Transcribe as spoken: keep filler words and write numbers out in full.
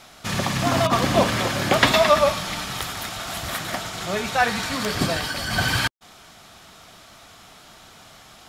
Dovevi stare di più per dentro.